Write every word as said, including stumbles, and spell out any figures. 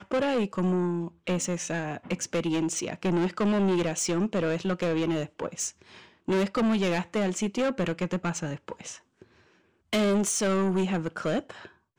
por ahí cómo es esa experiencia, que no es como migración, pero es lo que viene después. No es como llegaste al sitio, pero ¿qué te pasa después? And so we have a clip